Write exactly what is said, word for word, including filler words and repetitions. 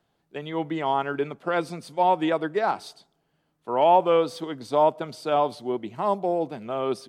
then you will be honored in the presence of all the other guests. For all those who exalt themselves will be humbled, and those